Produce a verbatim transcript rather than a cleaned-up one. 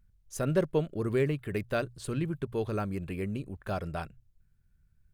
சந்தர்ப்பம் ஒருவேளை கிடைத்தால் சொல்லிவிட்டுப் போகலாம் என்று எண்ணி உட்கார்ந்தான்.